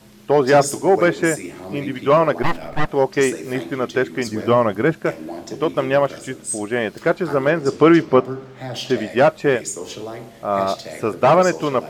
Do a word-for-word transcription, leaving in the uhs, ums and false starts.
Този автогол беше индивидуална грешка, която окей, наистина тежка индивидуална грешка, но Тотнъм нямаше чисто положение. Така че за мен за първи път се видя, че а, създаването на